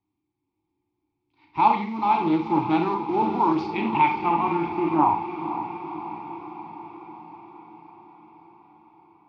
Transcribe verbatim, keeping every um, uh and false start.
How you and I live, for better or worse, impacts how others feel.